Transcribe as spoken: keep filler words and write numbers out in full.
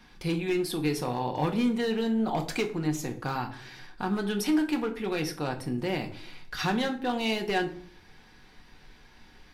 대유행 속에서 어린이들은 어떻게 보냈을까 한번 좀 생각해 볼 필요가 있을 것 같은데, 감염병에 대한